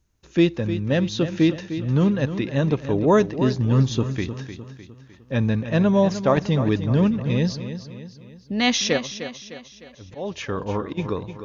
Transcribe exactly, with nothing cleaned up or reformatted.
Sufit and Mem Sufit, Nun at the end of a word is Nun Sufit. And an animal starting with Nun is Nesher, a vulture or eagle.